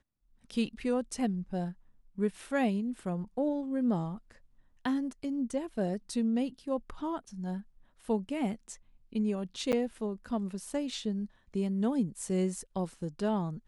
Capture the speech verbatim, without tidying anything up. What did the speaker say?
Keep your temper, refrain from all remark, and endeavour to make your partner forget in your cheerful conversation the annoyances of the dance.